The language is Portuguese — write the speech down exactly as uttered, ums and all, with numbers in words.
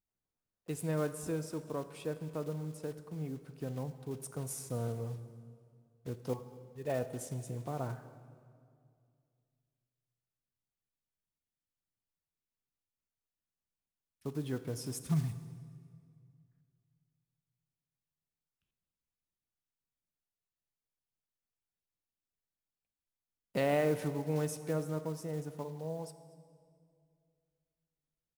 Esse negócio de ser o seu próprio chefe não tá dando muito certo comigo, porque eu não tô descansando. Eu tô direto, assim, sem parar. Todo dia eu penso isso também. É, eu fico com esse peso na consciência. Eu falo, nossa,